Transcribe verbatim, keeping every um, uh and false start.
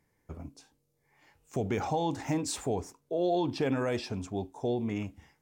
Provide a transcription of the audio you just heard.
servant. For behold, henceforth all generations will call me